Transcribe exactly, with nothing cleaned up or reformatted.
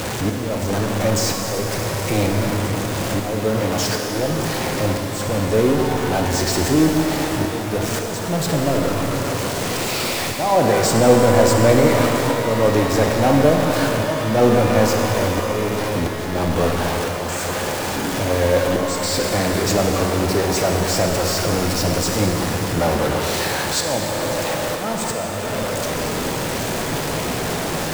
We are going to participate in Melbourne in Australia, and it's one day, nineteen sixty-three, the first mosque in Melbourne. Nowadays, Melbourne has many, I don't know the exact number, Melbourne has a very big number of uh, mosques and Islamic community, Islamic centers, community centers in Melbourne. So, after